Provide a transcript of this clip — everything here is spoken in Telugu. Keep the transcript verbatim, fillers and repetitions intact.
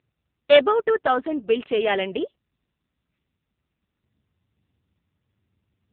అబౌవ్ టూ థౌజండ్ బిల్ చేయాలండి.